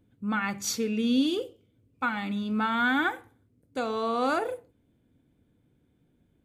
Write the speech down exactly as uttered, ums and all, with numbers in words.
माछली पानी में तर